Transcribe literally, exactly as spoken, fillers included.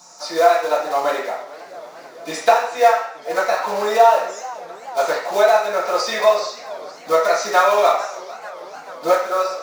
ciudades de Latinoamérica. Distancia en nuestras comunidades, las escuelas de nuestros hijos, nuestras sinagogas, nuestros